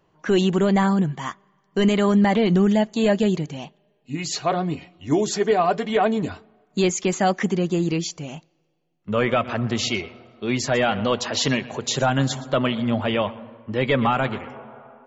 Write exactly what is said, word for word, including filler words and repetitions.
그 입으로 나오는 바 은혜로운 말을 놀랍게 여겨 이르되 이 사람이 요셉의 아들이 아니냐? 예수께서 그들에게 이르시되 너희가 반드시 의사야 너 자신을 고치라는 속담을 인용하여 내게 말하기를